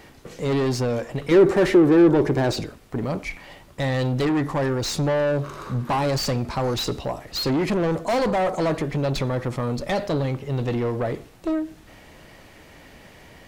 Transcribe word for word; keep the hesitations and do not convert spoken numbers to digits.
It is a, an air pressure variable capacitor, pretty much, and they require a small biasing power supply. So you can learn all about electric condenser microphones at the link in the video right there.